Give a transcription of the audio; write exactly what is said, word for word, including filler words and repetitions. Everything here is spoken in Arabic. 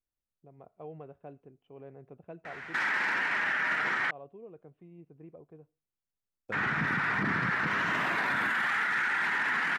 لما اول ما دخلت الشغلانه، انت دخلت على طول اشتغلت على طول ولا كان في تدريب او كده؟